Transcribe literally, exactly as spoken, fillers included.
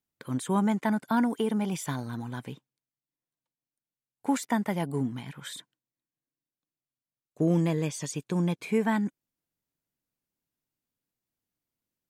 on suomentanut Anu Irmeli Sallamolavi. Kustantaja Gummerus. Kuunnellessasi tunnet hyvän